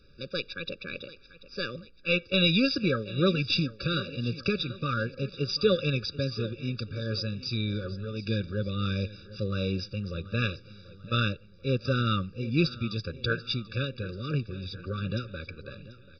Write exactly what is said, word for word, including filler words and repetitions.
It's like tragic, tragic. So, it, and it used to be a really cheap cut, and it's catching fire. It, it's still inexpensive in comparison to a really good ribeye, fillets, things like that. But it's um, it used to be just a dirt cheap cut that a lot of people used to grind up back in the day.